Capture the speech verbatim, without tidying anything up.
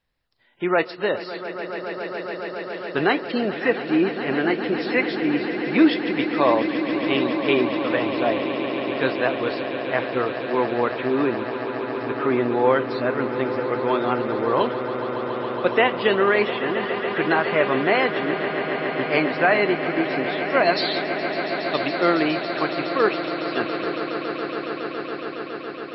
He writes this: the nineteen fifties and the nineteen sixties used to be called the age of anxiety, because that was after World War Two and the Korean War, et cetera, and things that were going on in the world. But that generation could not have imagined the anxiety-producing stress of the early twenty-first century.